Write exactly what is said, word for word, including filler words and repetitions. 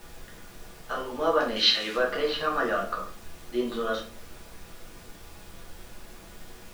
Alomar va néixer i va créixer a Mallorca, dins d'una